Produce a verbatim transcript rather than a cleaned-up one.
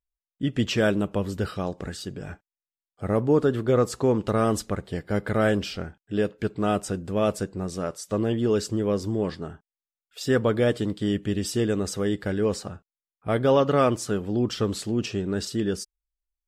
и печально повздыхал про себя. Работать в городском транспорте, как раньше, лет пятнадцать-двадцать назад, становилось невозможно. Все богатенькие пересели на свои колеса, а голодранцы в лучшем случае носили